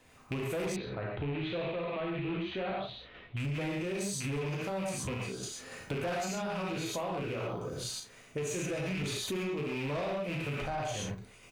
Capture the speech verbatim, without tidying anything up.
But face it, like, pull yourself up by your bootstraps. You made this, deal with the consequences. But that's not how this father dealt with this. It says that he was filled with love and compassion.